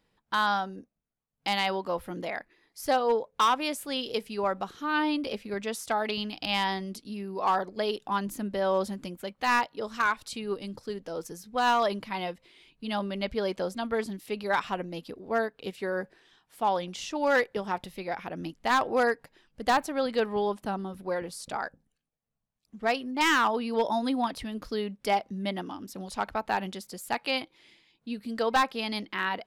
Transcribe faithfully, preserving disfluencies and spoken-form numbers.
Um, and I will go from there. So obviously, if you are behind, if you're just starting and you are late on some bills and things like that, you'll have to include those as well and kind of, you know, manipulate those numbers and figure out how to make it work. If you're falling short, you'll have to figure out how to make that work. But that's a really good rule of thumb of where to start. Right now, you will only want to include debt minimums, and we'll talk about that in just a second. You can go back in and add